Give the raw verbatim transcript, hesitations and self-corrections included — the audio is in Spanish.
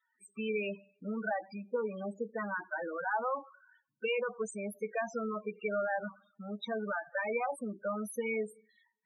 respire un ratito y no esté tan acalorado, pero pues en este caso no te quiero dar muchas batallas, entonces